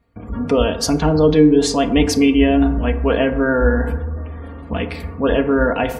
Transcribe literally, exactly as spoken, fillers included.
But sometimes I'll do just like mixed media, like whatever, like whatever I